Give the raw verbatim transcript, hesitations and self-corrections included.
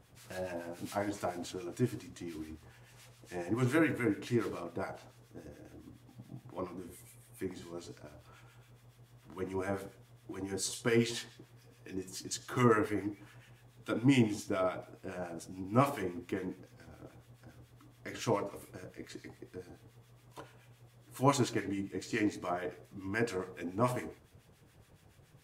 um, Einstein's relativity theory. And he was very, very clear about that. Um, one of the things was uh, when you have when you have space and it's it's curving, that means that uh, nothing can uh, uh, short of uh, ex uh, forces can be exchanged by matter and nothing.